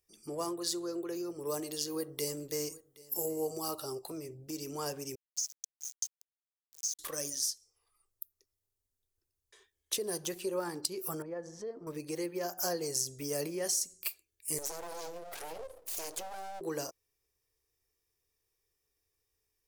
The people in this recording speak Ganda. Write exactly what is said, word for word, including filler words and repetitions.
muwanguzi w'engule y'omulwanirizi w'eddembe ow'omwaka nkumi bbiri mu abiri prize. Kinajjukirwa nti ono yazze mu bigere bya Ales Bialyskyk enzaalwa ya Ukraine yagiwangula